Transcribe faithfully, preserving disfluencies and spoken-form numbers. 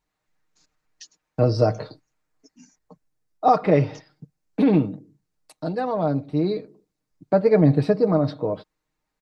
Zach. Ok, andiamo avanti. Praticamente settimana scorsa.